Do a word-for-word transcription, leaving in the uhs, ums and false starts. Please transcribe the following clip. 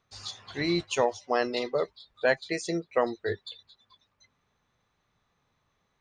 Screech of my neighbor practicing trumpet.